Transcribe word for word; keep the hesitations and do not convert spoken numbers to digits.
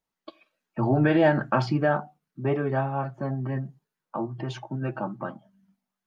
Egun berean hasi da bero iragartzen den hauteskunde kanpaina.